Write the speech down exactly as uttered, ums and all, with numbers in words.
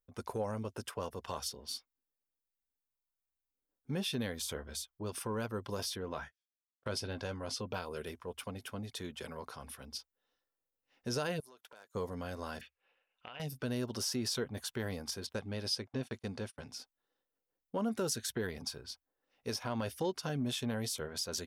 the quorum of the twelve apostles. Missionary service will forever bless your life. President M. Russell Ballard, April twenty twenty-two General Conference. As I have looked back over my life, I have been able to see certain experiences that made a significant difference. One of those experiences is how my full-time missionary service as a